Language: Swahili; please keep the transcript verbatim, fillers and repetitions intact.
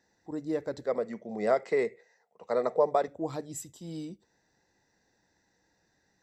kurejea katika majukumu yake kutokana na kwamba alikuwa hajisikii